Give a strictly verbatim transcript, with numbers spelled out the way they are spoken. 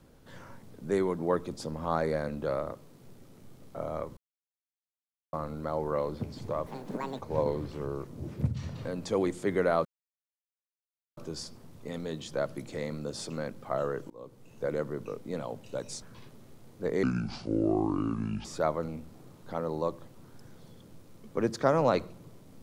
They would work at some high-end uh, uh, on Melrose and stuff, clothes, or until we figured out this image that became the cement pirate look that everybody, you know, that's the eighty-four, eighty-seven kind of look. But it's kind of like